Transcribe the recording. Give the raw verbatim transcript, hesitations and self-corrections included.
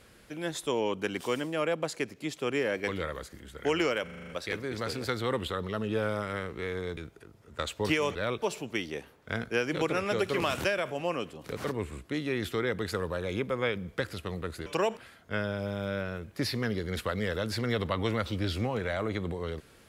Είναι στο τελικό, είναι μια ωραία μπασκετική ιστορία. Πολύ ωραία μπασκετική ιστορία. Πολύ ωραία μπασκετική ιστορία. Βασίλισσα της Ευρώπης τώρα, μιλάμε για ε, τα σπορ. Και ο τρόπος που πήγε. Ε? Δηλαδή, και μπορεί να είναι ένα ντοκιμαντέρ από μόνο του. Και ο τρόπος που πήγε, η ιστορία που έχει στα ευρωπαϊκά γήπεδα, οι παίχτες που έχουν παίξει. Τρόπο. Ε, τι σημαίνει για την Ισπανία η Ρεάλ, τι σημαίνει για τον παγκόσμιο αθλητισμό η Ρεάλ.